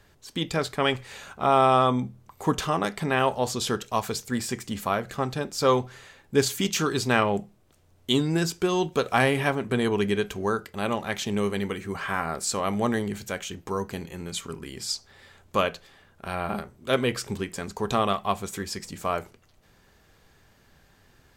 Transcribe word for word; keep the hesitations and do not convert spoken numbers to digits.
speed test coming. Um, Cortana can now also search Office three sixty-five content. So this feature is now in this build, but I haven't been able to get it to work, and I don't actually know of anybody who has. So I'm wondering if it's actually broken in this release. But uh, that makes complete sense. Cortana, Office three sixty-five.